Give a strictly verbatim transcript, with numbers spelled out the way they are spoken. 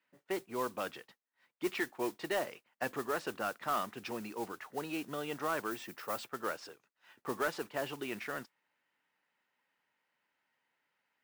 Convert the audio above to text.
fit your budget. Get your quote today at Progressive dot com to join the over twenty-eight million drivers who trust Progressive. Progressive Casualty Insurance.